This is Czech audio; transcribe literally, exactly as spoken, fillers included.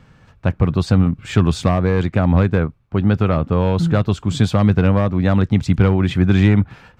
tak proto jsem šel do Slávie, říkám, hejte, pojďme to dát, to, já to zkusím s vámi trénovat, udělám letní přípravu, když vydržím,